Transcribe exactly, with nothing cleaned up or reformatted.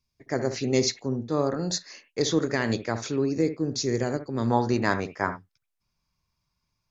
que defineix contorns, és orgànica, fluida i considerada com a molt dinàmica.